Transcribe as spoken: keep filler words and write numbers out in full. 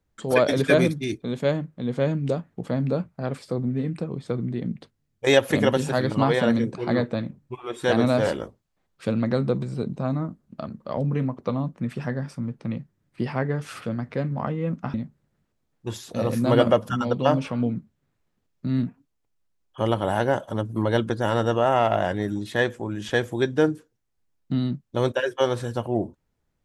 هو اللي فكرة فاهم بيتي. اللي فاهم اللي فاهم ده وفاهم ده هيعرف يستخدم دي امتى ويستخدم دي امتى. هي يعني فكرة مفيش بس في حاجة اسمها العربية، أحسن لكن من حاجة كله تانية. كله يعني ثابت أنا في فعلا. في المجال ده بالذات بتاعنا عمري ما اقتنعت إن في حاجة أحسن من التانية، في حاجة في مكان معين أحسن. بص أنا آه، في المجال إنما بقى بتاعنا ده الموضوع بقى، مش عمومي. امم. هقول لك على حاجة. أنا في المجال بتاعنا ده بقى يعني اللي شايفه، اللي شايفه جدا، امم. لو أنت عايز بقى نصيحة أخوك،